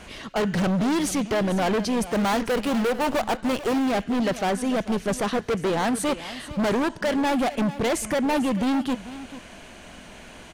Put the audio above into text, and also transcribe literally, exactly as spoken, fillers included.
और गंभीर सी टर्मिनोलॉजी इस्तेमाल करके लोगों को अपने इल्म या अपनी लफाजी या अपनी फसाहत बयान से मरूब करना या इम्प्रेस करना, ये दीन की